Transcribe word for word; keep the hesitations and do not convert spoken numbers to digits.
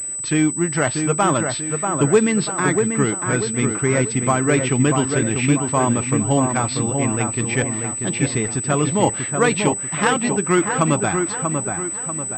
To redress to the balance. The, balance. the Women's the Ag Women's Group has Ag been group created has by been Rachel Middleton, Rachel a sheep Middleton, farmer from Horncastle in Lincolnshire, and she's here to tell us more. Rachel, how did the group come about?